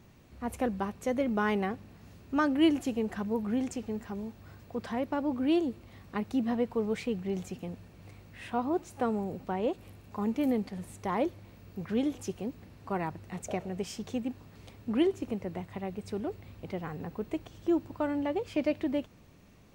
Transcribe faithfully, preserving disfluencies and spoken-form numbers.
আজকাল বাচ্চাদের বায়না, মা গ্রিল চিকেন খাবো, গ্রিল চিকেন খাবো। কোথায় পাবো গ্রিল আর কিভাবে করব সেই গ্রিল চিকেন? সহজতম উপায়ে কন্টিনেন্টাল স্টাইল গ্রিল চিকেন করা আজকে আপনাদের শিখিয়ে দিব। গ্রিল চিকেনটা দেখার আগে চলুন এটা রান্না করতে কী কী উপকরণ লাগে সেটা একটু দেখি।